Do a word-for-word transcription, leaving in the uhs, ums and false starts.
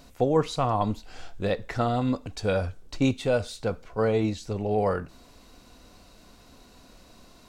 four Psalms that come to teach us to praise the Lord.